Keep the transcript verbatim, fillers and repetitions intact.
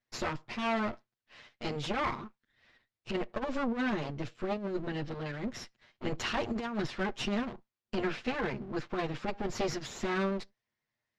soft power, and jaw can override the free movement of the larynx and tighten down the throat channel, interfering with where the frequencies of sound